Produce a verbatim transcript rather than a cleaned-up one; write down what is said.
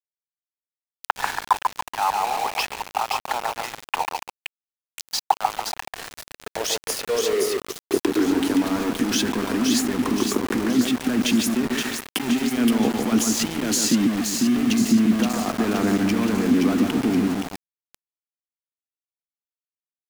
Potremmo chiamare più secolaristi o più laicisti che negano qualsiasi legittimità della religione nel dibattito pubblico.